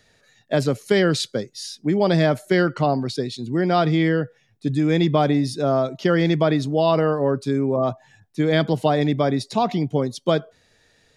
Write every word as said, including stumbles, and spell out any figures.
as a fair space. We want to have fair conversations. We're not here to do anybody's, uh, carry anybody's water or to, uh, to amplify anybody's talking points. But